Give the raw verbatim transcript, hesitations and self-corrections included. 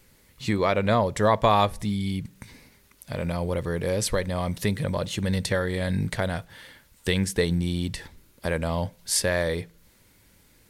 you, I don't know, drop off the, I don't know, whatever it is. Right now I'm thinking about humanitarian kind of things they need. I don't know, say,